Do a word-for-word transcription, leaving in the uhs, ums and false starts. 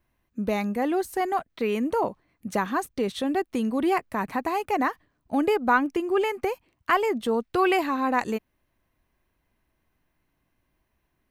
ᱵᱮᱝᱜᱟᱞᱳᱨ ᱥᱮᱱᱚᱜ ᱴᱨᱮᱱ ᱫᱚ ᱡᱟᱦᱟᱸ ᱥᱴᱮᱥᱚᱱ ᱨᱮ ᱛᱤᱸᱜᱩ ᱨᱮᱭᱟᱜ ᱠᱟᱛᱷᱟ ᱛᱟᱦᱮᱸ ᱠᱟᱱᱟ ᱚᱸᱰᱮ ᱵᱟᱝ ᱛᱤᱸᱜᱩ ᱞᱮᱱᱛᱮ ᱟᱞᱮ ᱡᱚᱛᱚᱞᱮ ᱦᱟᱦᱟᱲᱟᱜ ᱞᱮᱱᱟ ᱾